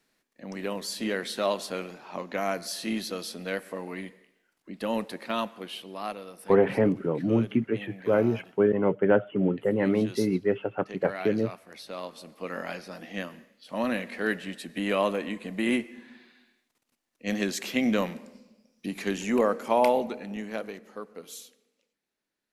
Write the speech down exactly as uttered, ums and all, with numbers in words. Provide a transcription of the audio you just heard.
and we don't see ourselves as how God sees us, and therefore we we don't accomplish a lot of the things. Por ejemplo, múltiples usuarios pueden operar simultáneamente diversas aplicaciones. Take our eyes off ourselves and put our eyes on Him. So I want to encourage you to be all that you can be in His kingdom, because you are called and you have a purpose.